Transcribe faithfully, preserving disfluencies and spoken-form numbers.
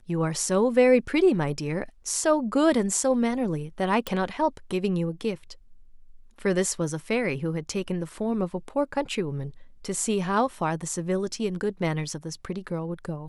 You are so very pretty, my dear, so good and so mannerly that I cannot help giving you a gift." For this was a fairy who had taken the form of a poor countrywoman to see how far the civility and good manners of this pretty girl would go.